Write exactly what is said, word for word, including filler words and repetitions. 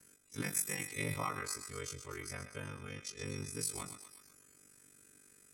Let's take a harder situation, for example, which is this one.